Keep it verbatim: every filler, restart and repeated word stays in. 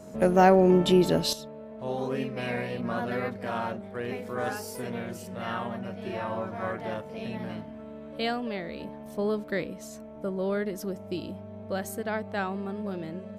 of thy womb, Jesus. Holy Mary, Mother of God, pray for us sinners, now and at the hour of our death. Amen. Hail Mary, full of grace, the Lord is with thee. Blessed art thou among women,